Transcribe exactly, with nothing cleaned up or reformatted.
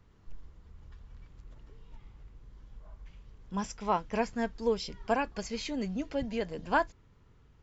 москва красная площадь парад посвященный дню победы двадцать